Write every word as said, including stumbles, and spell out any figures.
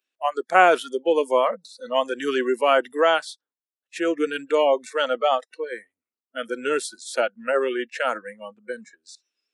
On the paths of the boulevards and on the newly revived grass, children and dogs ran about playing, and the nurses sat merrily chattering on the benches.